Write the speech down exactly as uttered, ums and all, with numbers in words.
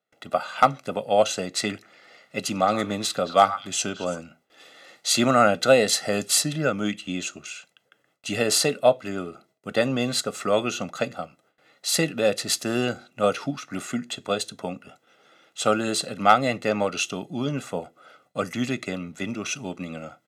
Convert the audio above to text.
Det var ham, der var årsag til, at de mange mennesker var ved søbredden. Simon og Andreas havde tidligere mødt Jesus. De havde selv oplevet, hvordan mennesker flokkedes omkring ham. Selv været til stede, når et hus blev fyldt til bristepunktet, således at mange endda måtte stå udenfor og lytte gennem vinduesåbningerne,